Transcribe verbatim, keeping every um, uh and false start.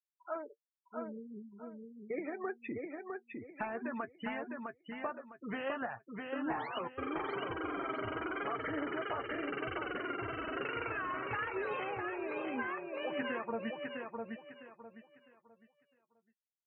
ਇਹ ਮੱਛੀ ਇਹ ਮੱਛੀ ਹੈ ਤੇ ਮੱਛੀ ਹੈ ਤੇ ਮੱਛੀ ਪਰ ਵੇਲ ਹੈ ਵੇਲ ਹੈ ਕਿਤੇ ਆਪਣਾ ਵੀ ਕਿਤੇ ਆਪਣਾ ਵੀ ਕਿਤੇ ਆਪਣਾ ਵੀ ਕਿਤੇ ਆਪਣਾ ਵੀ